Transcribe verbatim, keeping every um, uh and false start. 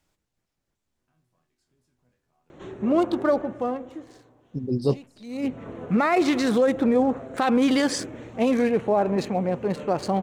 muito preocupantes de que mais de dezoito mil famílias em Juiz de Fora, nesse momento, estão em situação